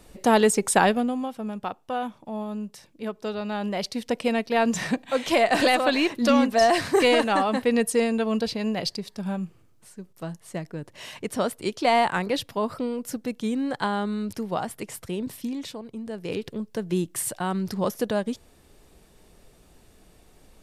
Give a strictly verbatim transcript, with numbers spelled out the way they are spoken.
Digitale Sexualübernummer von meinem Papa und ich habe da dann einen Neistifter kennengelernt. Okay, gleich also verliebt Liebe. Und genau, und bin jetzt in der wunderschönen Neustift daheim. Super, sehr gut. Jetzt hast du eh gleich angesprochen zu Beginn, ähm, du warst extrem viel schon in der Welt unterwegs. Ähm, du hast ja da richtig